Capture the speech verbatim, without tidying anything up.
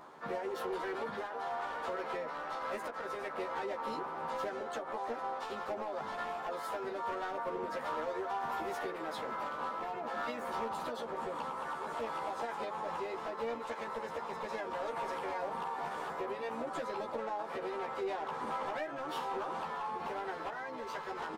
que hay es un mensaje muy claro sobre que esta presencia que hay aquí, sea mucha o poca, incomoda a los que están del otro lado con un mensaje de odio y discriminación. Y es muy chistoso porque este pasaje llega mucha gente de esta especie de andador que se ha creado, que vienen muchos del otro lado, que vienen aquí a, a vernos, ¿no? Y que van al baño y sacan